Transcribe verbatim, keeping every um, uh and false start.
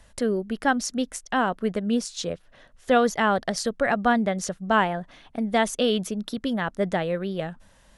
too becomes mixed up with the mischief, throws out a superabundance of bile, and thus aids in keeping up the diarrhea.